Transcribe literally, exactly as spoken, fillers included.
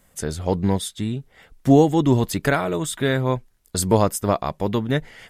cez hodnosti, pôvodu hoci kráľovského, z bohatstva a podobne,